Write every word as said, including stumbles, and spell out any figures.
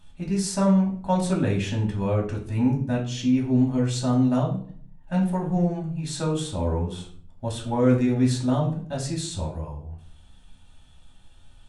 It is some consolation to her to think that she whom her son loved, and for whom he so sorrows, was worthy of his love as his sorrow.